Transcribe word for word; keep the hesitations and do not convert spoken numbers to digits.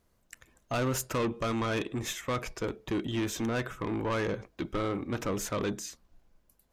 I was told by my instructor to use nichrome wire to burn metal solids.